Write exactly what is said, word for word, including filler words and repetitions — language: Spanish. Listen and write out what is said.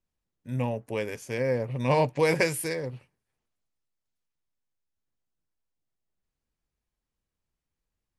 No puede ser, no puede ser.